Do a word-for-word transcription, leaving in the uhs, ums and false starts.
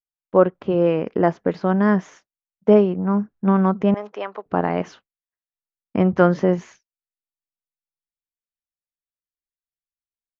porque las personas de ahí no, no, no tienen tiempo para eso. Entonces,